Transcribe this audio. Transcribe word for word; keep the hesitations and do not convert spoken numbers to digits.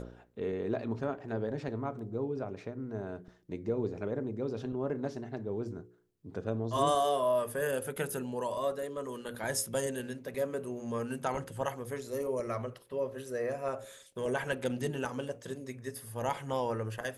إيه لا، المجتمع احنا ما بقيناش يا جماعه بنتجوز علشان آه، نتجوز، احنا بقينا بنتجوز عشان نوري الناس ان احنا اتجوزنا. انت فاهم اه قصدي؟ اه اه ف- فكرة المراآة دايما، وانك عايز تبين ان انت جامد، وان انت عملت فرح ما فيش زيه، ولا عملت خطوبة ما فيش زيها، ولا احنا الجامدين اللي عملنا الترند جديد في فرحنا، ولا مش عارف